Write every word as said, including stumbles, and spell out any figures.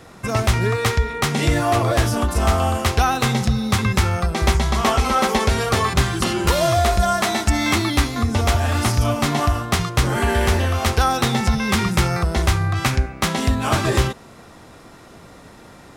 He always on time. Darling Jesus. My life will never be the same. Oh, darling Jesus. Answer my prayer. Darling Jesus. You know they